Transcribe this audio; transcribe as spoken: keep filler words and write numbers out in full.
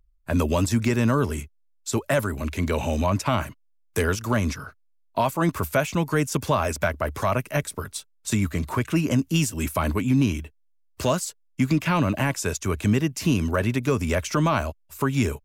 and the ones who get in early so everyone can go home on time. There's Grainger, offering professional-grade supplies backed by product experts so you can quickly and easily find what you need. Plus, you can count on access to a committed team ready to go the extra mile for you.